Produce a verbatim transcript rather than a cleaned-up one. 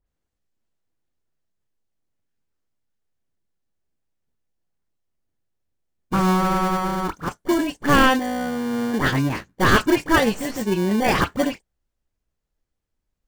아, 아프리카는 아니야. 아프리카에 있을 수도 있는데, 아프리,